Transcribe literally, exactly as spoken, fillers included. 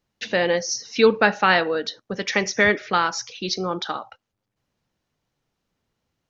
furnace fueled by firewood with a transparent flask heating on top.